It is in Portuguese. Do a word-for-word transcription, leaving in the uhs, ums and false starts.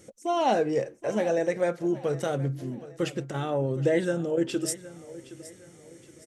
Sabe? Essa galera que vai pro, pra, sabe, pro, pro hospital, dez da noite do